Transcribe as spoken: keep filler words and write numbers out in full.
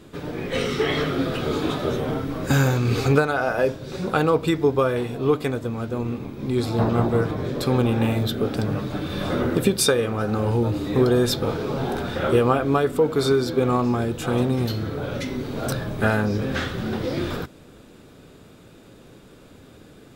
Um, and then I, I I know people by looking at them. I don't usually remember too many names, but then if you'd say, I might know who who it is. But yeah, my my focus has been on my training and. and